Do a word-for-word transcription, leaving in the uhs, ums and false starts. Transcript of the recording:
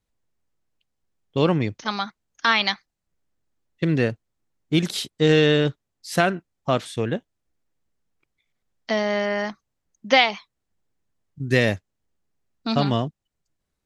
Doğru muyum? Tamam. Aynen. Şimdi ilk e, sen harf söyle. Ee, D. D. Hı hı. Tamam.